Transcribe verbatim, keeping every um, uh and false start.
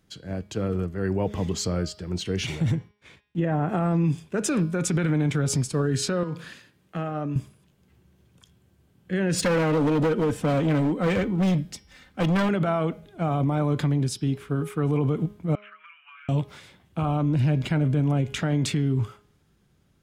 at uh, the very well-publicized demonstration. yeah, um, that's a that's a bit of an interesting story. So um, I'm going to start out a little bit with, uh, you know, I, we I'd known about uh, Milo coming to speak for, for a little bit, uh, for a little while, um, had kind of been like trying to